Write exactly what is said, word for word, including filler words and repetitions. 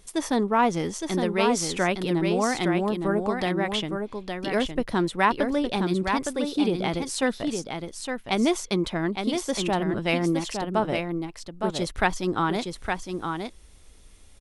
the sun rises the and sun the rays strike in a more and more vertical direction, the Earth becomes rapidly and intensely heated at its surface, and this in turn heats the stratum of air next above it, which is pressing on it,